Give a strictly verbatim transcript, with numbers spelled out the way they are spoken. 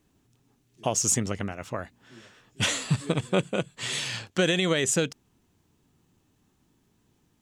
Also seems like a metaphor. Yeah. But anyway, so